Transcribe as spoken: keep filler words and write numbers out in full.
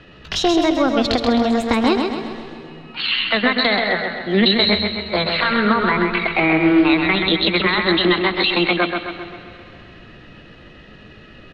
Księdza głowy szczególnie zostanie? To znaczy, myślę, że sam moment, kiedy znalazłem się na placu Świętego